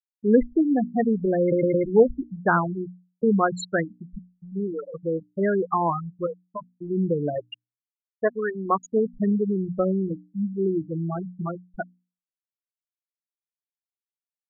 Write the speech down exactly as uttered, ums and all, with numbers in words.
Lifting the heavy blade, walk it down with all my strength to the near of those hairy arms where it crossed the window ledge, severing muscle, tendon, and bone as easily as a knife might cut.